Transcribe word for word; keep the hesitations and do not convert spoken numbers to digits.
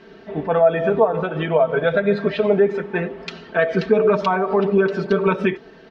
ऊपर वाली से, तो आंसर जीरो आता है। जैसा कि इस क्वेश्चन में देख सकते हैं, x square plus five upon two x square plus six,